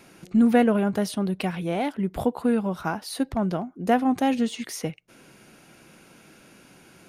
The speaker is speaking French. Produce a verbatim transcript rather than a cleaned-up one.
Cette nouvelle orientation de carrière lui procurera cependant davantage de succès.